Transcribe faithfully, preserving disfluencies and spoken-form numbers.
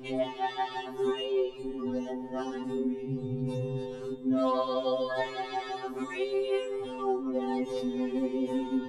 Everywhere I read, no, every road I take.